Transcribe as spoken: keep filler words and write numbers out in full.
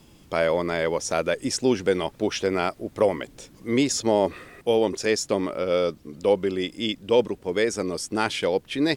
pa je ona evo sada i službeno puštena u promet. Mi smo ovom cestom e, dobili i dobru povezanost naše općine